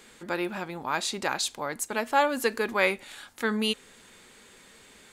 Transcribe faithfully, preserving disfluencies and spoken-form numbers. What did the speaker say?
everybody having washy dashboards, but I thought it was a good way for me